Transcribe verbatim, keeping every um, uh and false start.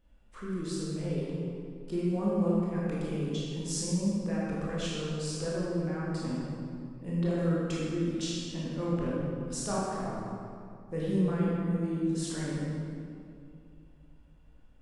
Proofs of aid gave one look at the cage and, seeing that the pressure was steadily mounting, endeavored to reach and open a stopcock that he might relieve the strain.